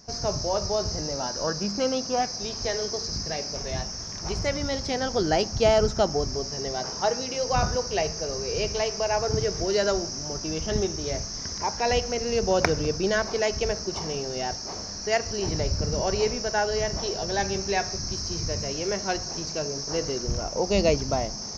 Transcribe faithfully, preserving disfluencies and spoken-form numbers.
उसका बहुत बहुत धन्यवाद। और जिसने नहीं किया है प्लीज़ चैनल को सब्सक्राइब कर दो यार। जिसने भी मेरे चैनल को लाइक किया है उसका बहुत बहुत धन्यवाद। हर वीडियो को आप लोग लाइक करोगे, एक लाइक बराबर मुझे बहुत ज़्यादा मोटिवेशन मिलती है। आपका लाइक मेरे लिए बहुत ज़रूरी है, बिना आपके लाइक के मैं कुछ नहीं हूँ यार। तो यार प्लीज़ लाइक कर दो और ये भी बता दो यार कि अगला गेम प्ले आपको किस चीज़ का चाहिए, मैं हर चीज़ का गेम प्ले दे दूँगा। Okay guys bye.